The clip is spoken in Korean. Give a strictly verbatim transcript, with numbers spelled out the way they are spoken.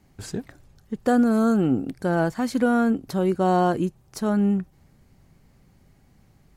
있어요? 일단은 그러니까 사실은 저희가 이천